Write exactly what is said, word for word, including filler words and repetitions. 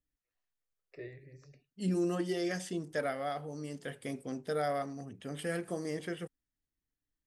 Qué difícil. Y uno llega sin trabajo mientras que encontrábamos. Entonces al comienzo eso